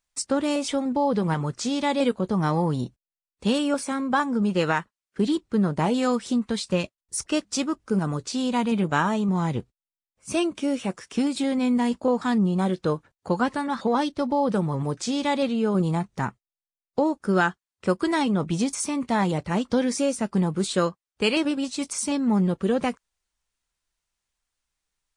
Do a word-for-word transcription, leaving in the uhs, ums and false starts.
ストレーションボードが用いられることが多い。低予算番組では、フリップの代用品として、スケッチブックが用いられる場合もある。せんきゅうひゃくきゅうじゅうねんだいこう半になると、小型のホワイトボードも用いられるようになった。多くは、局内の美術センターやタイトル制作の部署、テレビ美術専門のプロダク